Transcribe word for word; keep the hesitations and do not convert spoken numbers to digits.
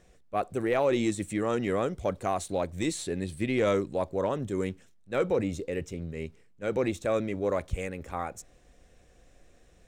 But the reality is, if you own your own podcast like this and this video like what I'm doing, nobody's editing me. Nobody's telling me what I can and can't.